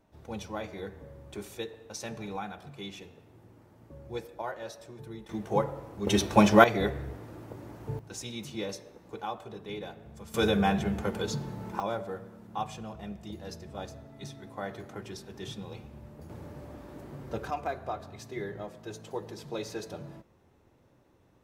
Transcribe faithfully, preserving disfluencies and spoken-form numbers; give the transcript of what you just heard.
points right here to fit assembly line application. With R S two thirty-two port, which is points right here, the C D T S could output the data for further management purpose. However, optional M D S device is required to purchase additionally. The compact box exterior of this torque display system